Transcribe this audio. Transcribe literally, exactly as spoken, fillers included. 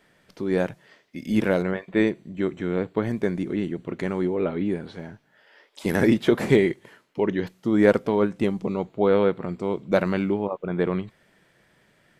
estudiar. Y, y realmente yo, yo después entendí, oye, ¿yo por qué no vivo la vida? O sea, ¿quién ha dicho que por yo estudiar todo el tiempo no puedo de pronto darme el lujo de aprender un... instrumento?